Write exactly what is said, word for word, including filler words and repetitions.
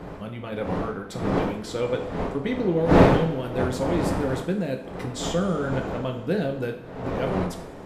one, you might have a harder time doing so. But for people who already own one, there's always there's been that concern among them that the government's